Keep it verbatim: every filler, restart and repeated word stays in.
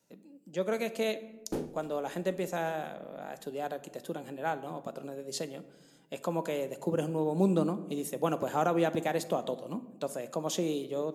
Yo creo que es que cuando la gente empieza a estudiar arquitectura en general, ¿no? O patrones de diseño, es como que descubres un nuevo mundo, ¿no? Y dices, bueno, pues ahora voy a aplicar esto a todo, ¿no? Entonces, es como si yo